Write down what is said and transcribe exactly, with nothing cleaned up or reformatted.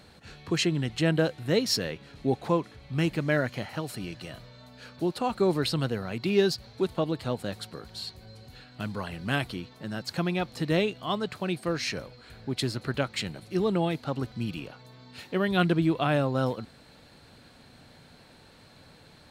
pushing an agenda they say will, quote, make America healthy again. We'll talk over some of their ideas with public health experts. I'm Brian Mackey, and that's coming up today on The twenty-first Show, which is a production of Illinois Public Media, airing on W I L L